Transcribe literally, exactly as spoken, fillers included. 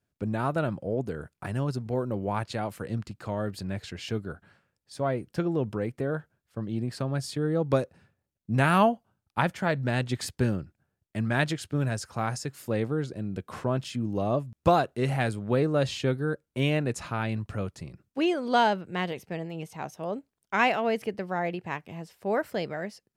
But now that I'm older, I know it's important to watch out for empty carbs and extra sugar. So I took a little break there from eating so much cereal. But now I've tried Magic Spoon. And Magic Spoon has classic flavors and the crunch you love, but it has way less sugar and it's high in protein. We love Magic Spoon in the East household. I always get the variety pack. It has four flavors,